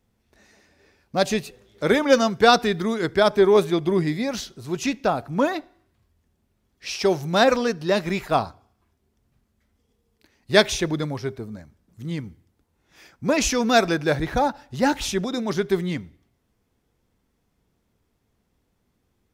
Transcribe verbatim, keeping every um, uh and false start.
Значить, Римлянам п'ятий розділ, другий вірш, звучить так. Ми, що вмерли для гріха. Як ще будемо жити в ним? В нім? Ми, що вмерли для гріха, як ще будемо жити в нім?